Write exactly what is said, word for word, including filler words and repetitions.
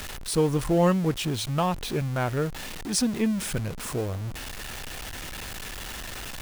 So the form which is not in matter is an infinite form.